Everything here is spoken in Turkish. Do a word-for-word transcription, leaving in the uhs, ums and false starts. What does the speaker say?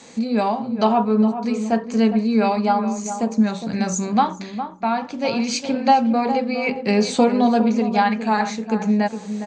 Biliyor, daha böyle mutlu hissettirebiliyor, yalnız hissetmiyorsun en azından. Belki de ilişkinde böyle bir e, sorun olabilir. Yani karşılıklı dinle